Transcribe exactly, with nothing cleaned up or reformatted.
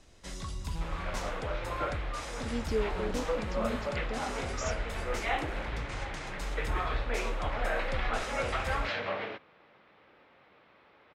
Видеоурок математика пятый класс.